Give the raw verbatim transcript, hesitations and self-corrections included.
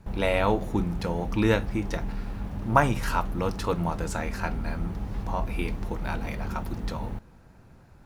แล้วคุณโจ๊กเลือกที่จะไม่ขับรถชนมอเตอร์ไซค์คันนั้นเพราะเหตุผลอะไรล่ะครับคุณโจ๊ก